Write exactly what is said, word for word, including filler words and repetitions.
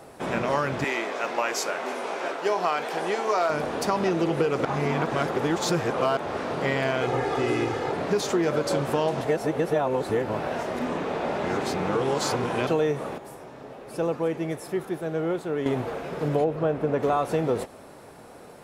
and R and D at Lysec. Johan, can you uh, tell me a little bit about and the history of its involvement? Actually, celebrating its fiftieth anniversary in involvement in the glass industry.